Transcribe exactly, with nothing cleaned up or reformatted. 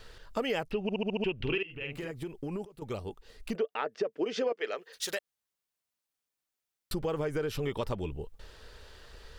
আমি এতগুলো বছর ধরে এই ব্যাংকের একজন অনুগত গ্রাহক, কিন্তু আজ যা পরিষেবা পেলাম সেটা সুপারভাইজারের সঙ্গে কথা বলবো।